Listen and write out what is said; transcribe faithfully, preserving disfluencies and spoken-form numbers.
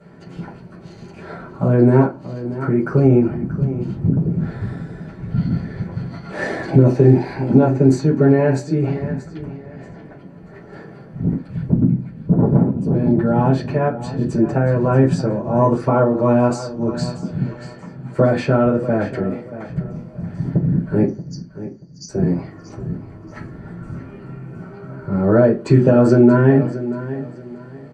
Other than that, other than that pretty clean. Pretty clean. Nothing, nothing super nasty. It's been garage kept its entire life, so all the fiberglass looks fresh out of the factory. I think, I think thing. All right, two thousand nine.